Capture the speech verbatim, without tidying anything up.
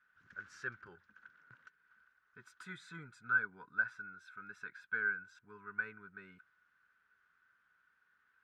and simple. It's too soon to know what lessons from this experience will remain with me